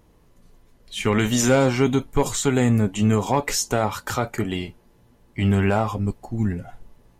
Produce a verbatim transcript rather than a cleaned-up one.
Sur le visage de porcelaine d'une rock-star craquelée, une larme coule.